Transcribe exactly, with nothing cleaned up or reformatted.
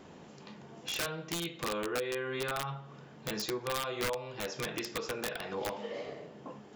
Shanti Pereira and Silvia Yong has met this person that I know of.